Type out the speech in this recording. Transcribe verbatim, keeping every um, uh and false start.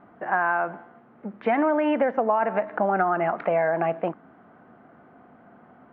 Uh, generally, there's a lot of it going on out there, and I think